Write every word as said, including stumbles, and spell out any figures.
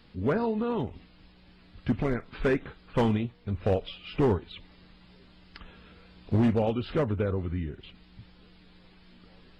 well known to plant fake, phony, and false stories. We've all discovered that over the years.